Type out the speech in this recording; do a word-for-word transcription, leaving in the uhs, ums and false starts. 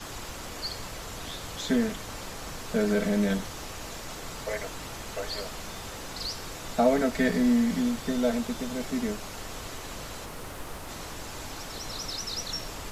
Sí, debe ser genial. Bueno, pues yo. Ah, bueno, que, y, y que la gente que prefirió.